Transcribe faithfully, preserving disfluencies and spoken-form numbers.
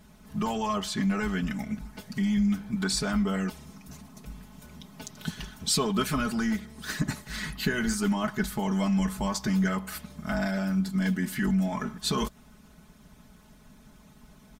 dollars in revenue in December. So definitely here is the market for one more fasting up and maybe a few more. So